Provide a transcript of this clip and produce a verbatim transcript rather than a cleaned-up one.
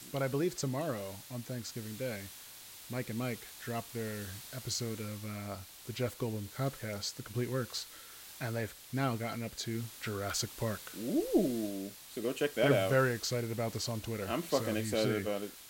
But I believe tomorrow, on Thanksgiving Day, Mike and Mike drop their episode of uh, the Jeff Goldblum podcast, The Complete Works, and they've now gotten up to Jurassic Park. Ooh, so go check that They're out. They're very excited about this on Twitter. I'm fucking so excited about it.